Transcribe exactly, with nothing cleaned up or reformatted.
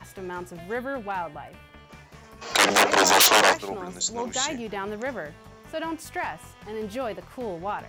vast amounts of river wildlife. Professionals will guide you down the river, so don't stress and enjoy the cool water.